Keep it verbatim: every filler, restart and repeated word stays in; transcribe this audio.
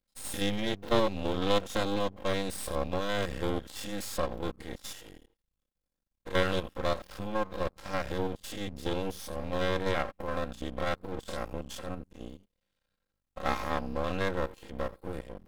ସୀମିତ ମୂଲଚାଲ ପାଇଁ ସମୟ ହେଉଛି ସବୁକିଛି। ତେଣୁ ପ୍ରଥମ କଥା ହେଉଛି ଯେଉଁ ସମୟରେ ଆପଣ ଯିବାକୁ ଚାହୁଁଛନ୍ତି ତାହା ମନେ ରଖିବାକୁ ହେବ।